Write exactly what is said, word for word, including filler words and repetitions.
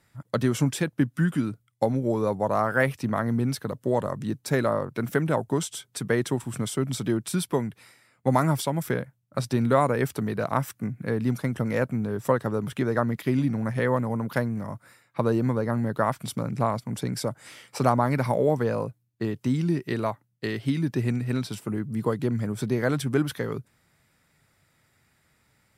Og det er jo sådan tæt bebygget områder, hvor der er rigtig mange mennesker, der bor der. Vi taler den femte august tilbage i to tusind og sytten, så det er jo et tidspunkt, hvor mange har haft sommerferie. Altså det er en lørdag eftermiddag aften, øh, lige omkring klokken atten. Folk har været, måske været i gang med at grille i nogle af haverne rundt omkring, og har været hjemme og været i gang med at gøre aftensmaden klar og sådan nogle ting. Så, så der er mange, der har overværet øh, dele eller øh, hele det hændelsesforløb, vi går igennem her nu. Så det er relativt velbeskrevet.